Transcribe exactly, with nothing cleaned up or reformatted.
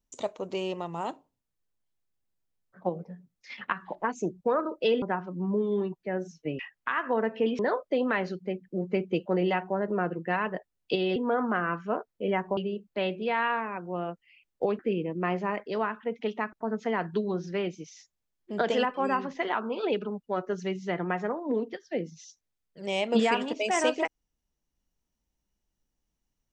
para poder mamar? Acorda. Assim, quando ele acordava muitas vezes. Agora que ele não tem mais o T T, quando ele acorda de madrugada, ele mamava, ele, acorda, ele pede água, oiteira, mas a, eu acredito que ele tá acordando, sei lá, duas vezes. Entendi. Antes ele acordava, sei lá, eu nem lembro quantas vezes eram, mas eram muitas vezes. Né, meu e filho a minha também esperança sempre...